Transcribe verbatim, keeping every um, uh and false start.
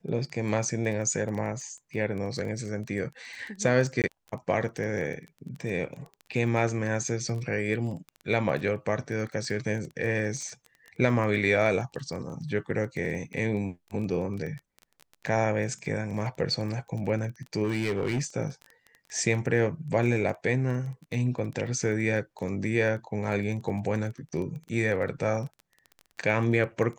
los que más tienden a ser más tiernos en ese sentido. Ujú. Sabes que aparte de, de qué más me hace sonreír mu- la mayor parte de ocasiones es la amabilidad de las personas. Yo creo que en un mundo donde cada vez quedan más personas con buena actitud y egoístas, siempre vale la pena encontrarse día con día con alguien con buena actitud y de verdad cambia por